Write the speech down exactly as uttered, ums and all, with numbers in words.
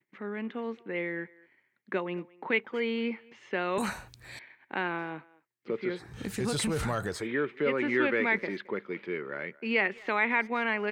for rentals. They're going quickly, so uh, so it's, a, it's a swift market. So you're filling your vacancies market. quickly too, right? Yes. So I had one I